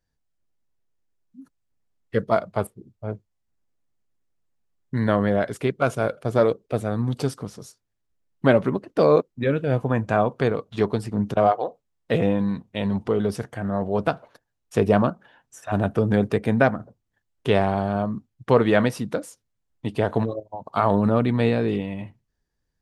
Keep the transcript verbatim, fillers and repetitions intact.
Que pa- pas- pa- no, mira, es que pasa, pasaron, pasaron muchas cosas. Bueno, primero que todo, yo no te había comentado, pero yo conseguí un trabajo en, en un pueblo cercano a Bogotá. Se llama San Antonio del Tequendama. Queda por vía Mesitas y queda como a una hora y media